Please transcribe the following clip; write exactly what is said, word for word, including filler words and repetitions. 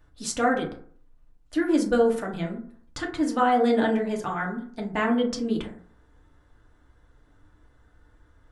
He started, threw his bow from him, tucked his violin under his arm, and bounded to meet her.